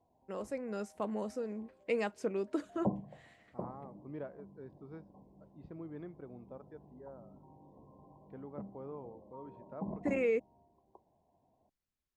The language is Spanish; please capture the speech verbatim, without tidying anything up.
conocen, no es famoso en, en absoluto. Ah, pues mira, entonces hice muy bien en preguntarte a ti a qué lugar puedo, puedo visitar, porque Sí,